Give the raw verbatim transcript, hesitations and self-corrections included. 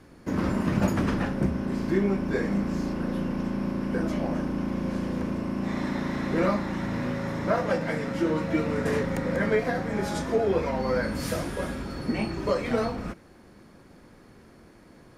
Doing things that's hard. You know? Not like I enjoy doing it. I mean, happiness is cool and all of that stuff, but, but you know,